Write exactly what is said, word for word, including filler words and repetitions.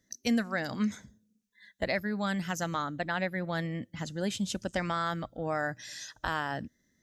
in the room that everyone has a mom, but not everyone has a relationship with their mom or uh,